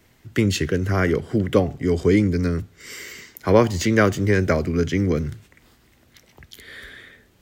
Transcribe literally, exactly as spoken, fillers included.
并且跟他有互动、有回应的呢？好不好？一起进到今天的导读的经文。